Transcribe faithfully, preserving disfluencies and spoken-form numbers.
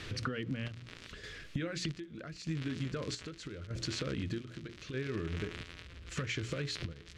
It's great, man. You actually do, actually, you don't stutter, I have to say. You do look a bit clearer and a bit fresher faced, mate.